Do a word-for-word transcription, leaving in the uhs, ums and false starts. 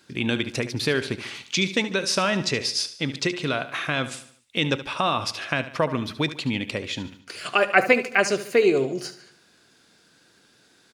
nobody takes them seriously. Do you think that scientists in particular have in the past had problems with communication? I, I think as a field,